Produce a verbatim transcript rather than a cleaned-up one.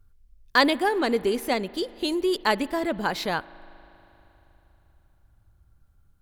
అనగా మన దేశానికి హిందీ అధికార భాష.